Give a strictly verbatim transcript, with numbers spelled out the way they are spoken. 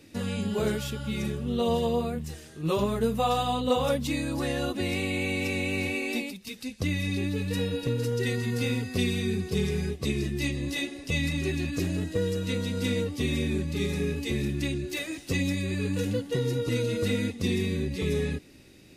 We worship you, Lord, Lord of all, Lord, you will be.